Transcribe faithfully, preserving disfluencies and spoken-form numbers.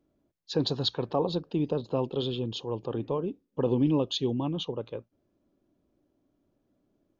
Sense descartar les activitats d'altres agents sobre el territori, predomina l'acció humana sobre aquest.